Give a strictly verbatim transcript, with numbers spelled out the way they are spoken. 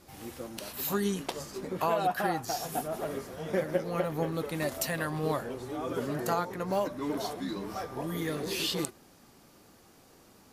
Free all the crids. Every one of them looking at ten or more. What I'm talking about? Real shit.